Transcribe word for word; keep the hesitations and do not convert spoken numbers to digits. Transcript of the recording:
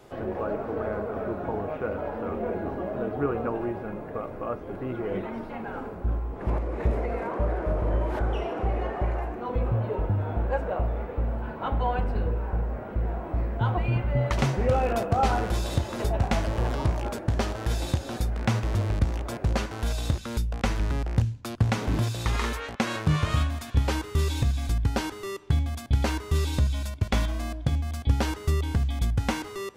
Anybody for wearing a blue polo shirt, so there's, there's really no reason for, for us to be here. Let's go. I'm going to. I'm leaving. See you later. Bye.